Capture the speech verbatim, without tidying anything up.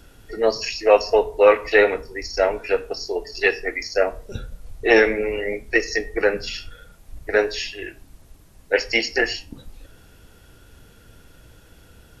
do nosso Festival de Folclore, que já é uma tradição, que já passou a trigésima edição. Um, tem sempre grandes, grandes artistas.